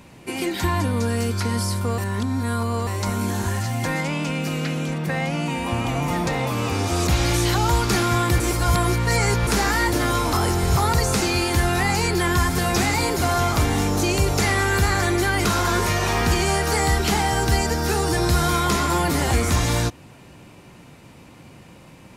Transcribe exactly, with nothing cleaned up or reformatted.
We can hide away just for an hour. Breathe, breathe, breathe. Just hold on, it's gonna be bad now. You only see the rain, not the rainbow. Deep down, I know you want. Give them hell, baby, prove them wrong.